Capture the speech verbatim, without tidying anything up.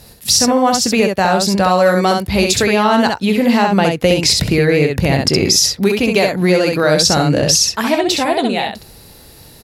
If someone wants to be a one thousand dollars a month Patreon, you can have my thanks period panties. We can get really gross on this. I haven't tried them yet.